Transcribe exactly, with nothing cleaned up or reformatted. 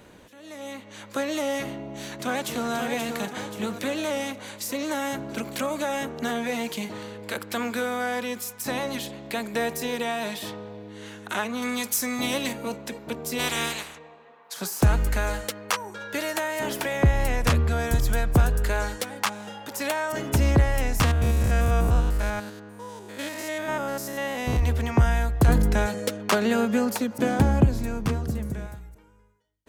Были два человека, любили сильно друг друга навеки. Как там говорится, ценишь, когда теряешь. Они не ценили, вот и потеряли. Свысока передаешь привет, я говорю тебе пока. Потерял интерес, не понимаю, как так. Полюбил тебя, разлюбил тебя.